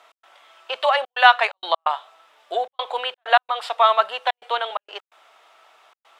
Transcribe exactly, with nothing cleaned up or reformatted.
Ito ay mula kay Allah upang kumita lamang sa pamamagitan nito ng maliit